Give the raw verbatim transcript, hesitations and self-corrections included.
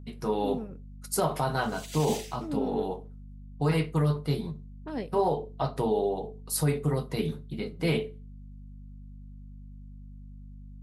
えっと、うん。普通はバナナと、あうんうん。と、ホエイプロテインはい。と、あと、ソイプロテイン入れて、